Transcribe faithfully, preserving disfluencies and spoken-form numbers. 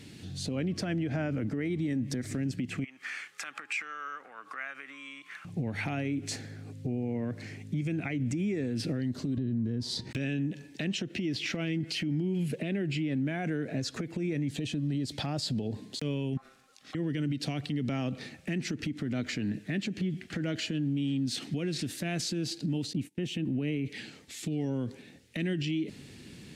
So anytime you have a gradient difference between temperature or gravity or height, or even ideas are included in this, then entropy is trying to move energy and matter as quickly and efficiently as possible. So here we're going to be talking about entropy production. Entropy production means what is the fastest, most efficient way for energy